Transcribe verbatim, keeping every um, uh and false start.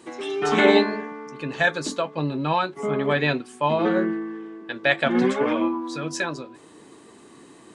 ten. You can have it stop on the ninth on your way down to five and back up to twelve. So it sounds like this.